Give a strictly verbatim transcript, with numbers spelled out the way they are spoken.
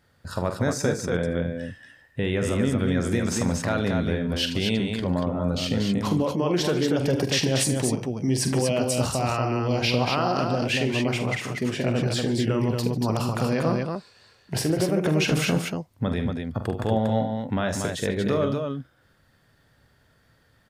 חברת כנסת, ויזמים ומייסדים וסמנכ"לים ומשקיעים, כלומר אנשים... אנחנו מאוד משתדלים לתת את שני הסיפורים, מסיפורי ההצלחה, נורי השראה, עד לאנשים ממש ממש פשוטים שהיה להם איזשהם דילמות במהלך הקריירה. נשים לגוון כמה שאפשר. מדהים, מדהים. אפרופו מה העסק שיהיה גדול,